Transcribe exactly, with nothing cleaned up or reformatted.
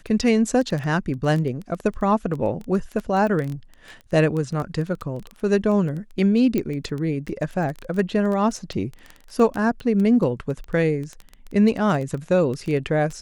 contained such a happy blending of the profitable with the flattering, that it was not difficult for the donor immediately to read the effect of a generosity so aptly mingled with praise in the eyes of those he addressed.